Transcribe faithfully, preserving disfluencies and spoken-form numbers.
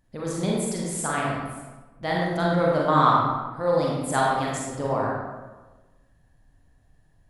There was an instant's silence, then the thunder of the mob hurling itself against the door.